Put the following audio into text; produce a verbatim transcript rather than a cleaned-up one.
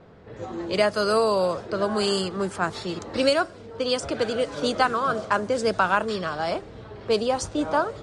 Era todo, todo muy, muy fácil. Primero tenías que pedir cita, ¿no? Antes de pagar ni nada, ¿eh? Pedías cita